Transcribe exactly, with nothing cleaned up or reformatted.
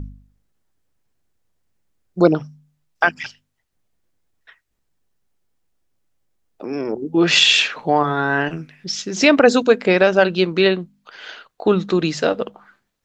Bueno, Ángel. Mm, Ush, Juan. Sí, siempre supe que eras alguien bien culturizado.